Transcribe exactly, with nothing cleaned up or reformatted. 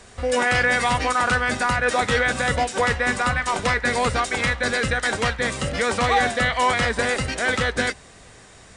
Mujeres, vamos a reventar, esto aquí vente con fuerte, dale más fuerte, goza mi gente, del se me suelte. Yo soy el D O S, el que te...